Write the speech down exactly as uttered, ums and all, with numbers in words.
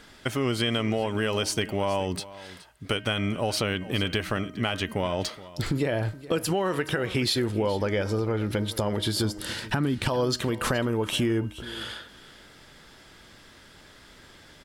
If it was in a more realistic world, but then also in a different magic world. Yeah, it's more of a cohesive world, I guess, as opposed to Adventure Time, which is just how many colors can we cram into a cube?